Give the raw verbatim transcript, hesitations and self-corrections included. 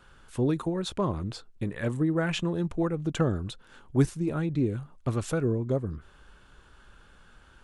fully corresponds, in every rational import of the terms, with the idea of a federal government.